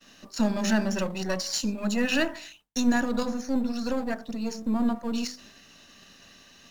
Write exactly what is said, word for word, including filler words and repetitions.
co możemy zrobić dla dzieci i młodzieży, i Narodowy Fundusz Zdrowia, który jest monopolistą